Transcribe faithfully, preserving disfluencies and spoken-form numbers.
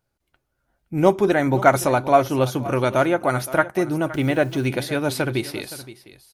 No podrà invocar-se la clàusula subrogatòria quan es tracte d'una primera adjudicació de servicis.